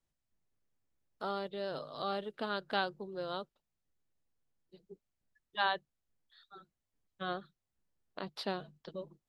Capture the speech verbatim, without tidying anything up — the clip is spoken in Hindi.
और और कहाँ कहाँ घूमे हो आप? रात। हाँ हाँ, अच्छा। तो